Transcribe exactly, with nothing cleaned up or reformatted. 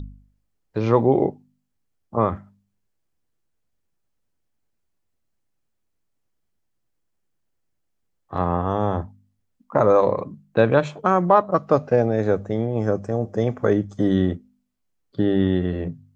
Você jogou. Ah, ah, cara, deve achar barato até, né? Já tem, já tem um tempo aí que, que